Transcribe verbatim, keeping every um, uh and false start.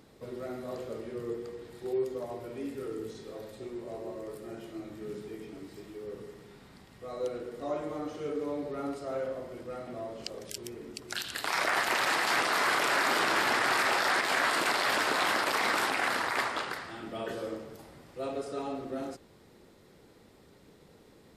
When Grand Altar, you're both of the leaders of two of our national jurisdictions. You're rather Taliban Sherlock, grandsire of the Grand Altar of Sweden. And Brother Rabastan, grandson.